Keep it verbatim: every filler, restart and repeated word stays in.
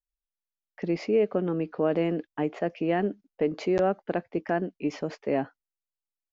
Krisi ekonomikoaren aitzakian pentsioak praktikan izoztea.